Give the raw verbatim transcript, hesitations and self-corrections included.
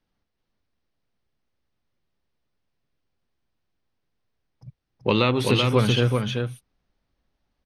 والله بص يا والله شيف، وانا بص يا شيف، انا شايف شايف